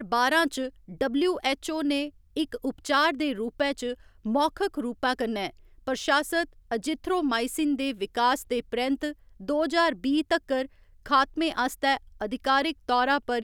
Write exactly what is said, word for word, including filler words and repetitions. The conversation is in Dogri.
बारां च, डब्ल्यू एच ओ ने इक उपचार दे रूपै च मौखिक रूपा कन्नै प्रशासत अजिथ्रोमाइसिन दे विकास दे परैंत्त दो ज्हार बीह् तक्कर खात्मे आस्तै अधिकारक तौरा पर